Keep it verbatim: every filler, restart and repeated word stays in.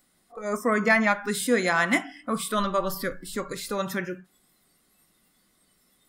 Freudyen yaklaşıyor yani. Yok işte onun babası yokmuş, yok işte onun çocuk